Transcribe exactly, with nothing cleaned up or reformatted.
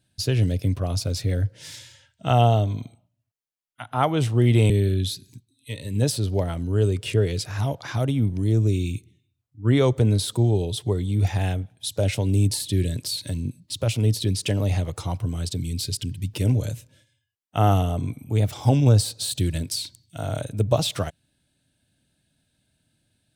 decision-making process here. Um, I was reading news, and this is where I'm really curious. How how do you really reopen the schools where you have special needs students, and special needs students generally have a compromised immune system to begin with? Um, we have homeless students, uh, the bus driver.